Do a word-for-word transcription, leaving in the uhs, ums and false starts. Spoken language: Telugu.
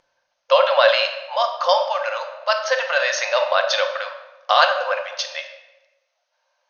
తోటమాలి మా కాంపౌండ్ను పచ్చటి ప్రదేశంగా మార్చినప్పుడు ఆనందం అనిపించింది.